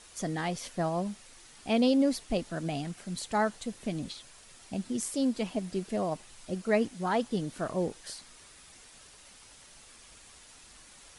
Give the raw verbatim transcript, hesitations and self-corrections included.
It's a nice fellow, and a newspaper man from start to finish, and he seemed to have developed a great liking for Oakes.